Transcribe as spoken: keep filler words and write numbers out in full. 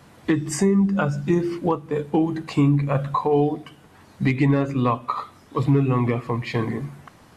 It seemed as if what the old king had called "beginner's luck" was no longer functioning.